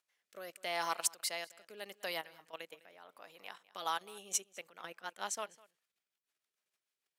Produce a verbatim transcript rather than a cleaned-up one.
projekteja ja harrastuksia, jotka kyllä nyt on jäänyt ihan politiikan jalkoihin ja palaan niihin sitten, kun aikaa taas on.